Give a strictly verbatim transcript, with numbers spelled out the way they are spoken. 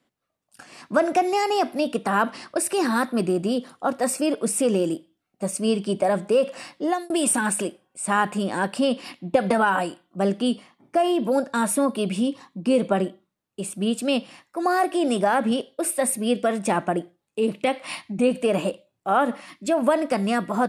वनकन्या ने अपनी किताब उसके हाथ में दे दी और तस्वीर उससे ले ली। तस्वीर की तरफ देख लंबी सांस ली, साथ ही आंखें डबडबा आई, बल्कि कई बूंद आंसुओं की भी गिर पड़ी। इस बीच में कुमार की निगाह भी उस तस्वीर पर जा पड़ी। एकटक देखते रहे और जब वन कन्या बहुत